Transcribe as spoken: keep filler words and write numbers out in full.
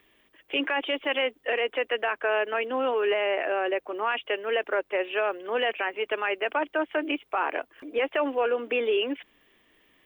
Fiindcă aceste rețete, dacă noi nu le, le cunoaștem, nu le protejăm, nu le transmitem mai departe, o să dispară. Este un volum bilingv.